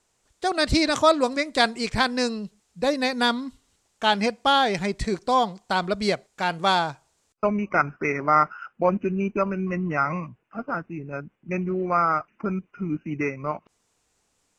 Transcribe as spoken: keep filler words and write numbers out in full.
เจ้าหน้าที่นครหลวงเวียงจันทน์อีกท่านหนึ่งได้แนะนำการเฮ็ดป้ายให้ถูกต้องตามระเบียบการว่าต้องมีการแปลว่าบอนจุดนี้จะเป็นเป็นหยังภาษาจีนเนี่ยเรียนอยู่ว่าเพิ่นถือสีแดงเนาะ